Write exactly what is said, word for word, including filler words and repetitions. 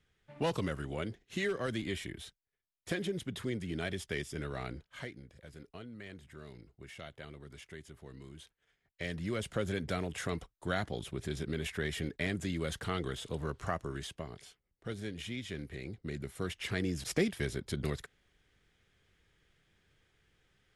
Welcome, everyone. Here are the issues. Tensions between the United States and Iran heightened as an unmanned drone was shot down over the Straits of Hormuz, and U S President Donald Trump grapples with his administration and the U S Congress over a proper response. President Xi Jinping made the first Chinese state visit to North Korea.